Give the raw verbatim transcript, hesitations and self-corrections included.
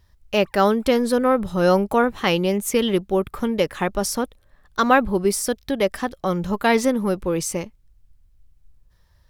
একাউণ্টেণ্টজনৰ ভয়ংকৰ ফাইনেঞ্চিয়েল ৰিপৰ্টখন দেখাৰ পাছত আমাৰ ভৱিষ্যতটো দেখাত অন্ধকাৰ যেন হৈ পৰিছে।